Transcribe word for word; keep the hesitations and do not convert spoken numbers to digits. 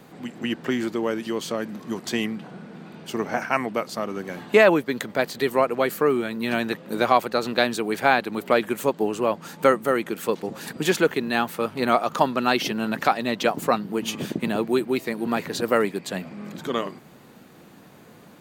Were you pleased with the way that your side, your team, sort of ha- handled that side of the game? Yeah, we've been competitive right the way through, and you know, in the, the half a dozen games that we've had, and we've played good football as well. Very, very good football. We're just looking now for, you know, a combination and a cutting edge up front, which, you know, we, we think will make us a very good team. It's got to